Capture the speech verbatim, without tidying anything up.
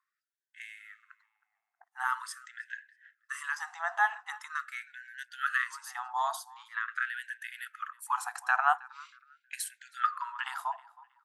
eh, nada muy sentimental. Desde lo sentimental entiendo que cuando no tomas la decisión vos y lamentablemente te viene por fuerza externa, es un poco más complejo,